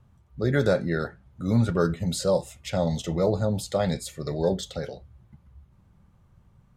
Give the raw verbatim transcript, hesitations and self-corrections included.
Later that year, Gunzburg himself challenged Wilhelm Steinitz for the world title.